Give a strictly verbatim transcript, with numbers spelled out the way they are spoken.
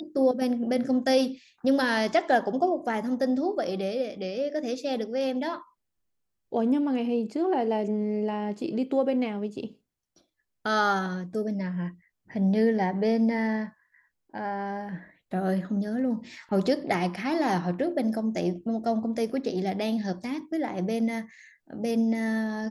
tour bên bên công ty, nhưng mà chắc là cũng có một vài thông tin thú vị để để có thể share được với em đó. Ủa nhưng mà ngày hồi trước là là là chị đi tour bên nào vậy chị? Ờ, tour bên nào hả? Hình như là bên à, à, trời ơi, không nhớ luôn. Hồi trước đại khái là hồi trước bên công ty công công ty của chị là đang hợp tác với lại bên à, bên à,